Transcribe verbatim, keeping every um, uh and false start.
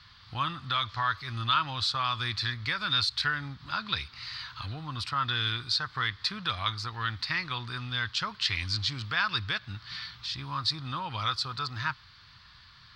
One dog park in Nanaimo saw the togetherness turn ugly. A woman was trying to separate two dogs that were entangled in their choke chains, and she was badly bitten. She wants you to know about it so it doesn't happen.